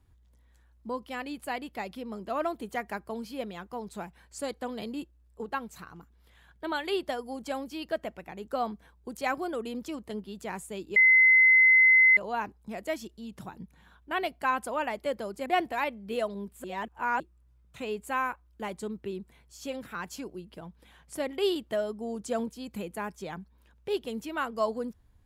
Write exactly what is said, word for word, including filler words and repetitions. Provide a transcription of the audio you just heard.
无惊你知你家去问到，我拢直接甲公司的名讲出来，所以当然你有当查嘛。那么立德牛中子佫特别甲你讲，有食薰有啉酒，长期食西药药啊，或者是遗传，咱的家族啊内底都有这，咱着爱量食啊，提早来准备，先下手为强。所以立德牛中子提早食，毕竟即马五分